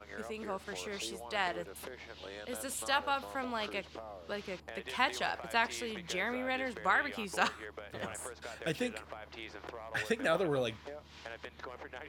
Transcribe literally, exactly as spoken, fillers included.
You think, oh, for sure she's dead. It's, it's a step up from like a like a the ketchup. It's actually Jeremy Renner's barbecue sauce. Yes. I think I think now that we're like